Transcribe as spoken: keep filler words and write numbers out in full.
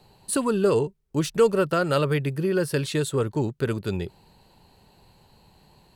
వేసవుల్లో ఉష్ణోగ్రత నలభై డిగ్రీల సెల్సియస్ వరకు పెరుగుతుంది.